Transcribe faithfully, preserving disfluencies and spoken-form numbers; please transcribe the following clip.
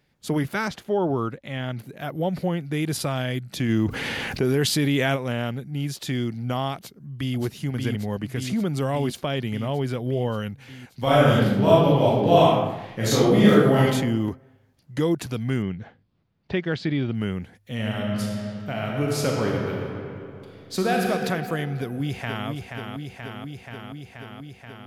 So we fast forward, and at one point they decide to that their city, Attilan, needs to not be with humans beef, anymore because beef, humans are always beef, fighting beef, and always at war and violence and blah, blah, blah, blah. And so we are going to go to the moon, take our city to the moon, and uh, live separated there. So that's about the time frame that we have. That we have. That we have. That we have. That we have.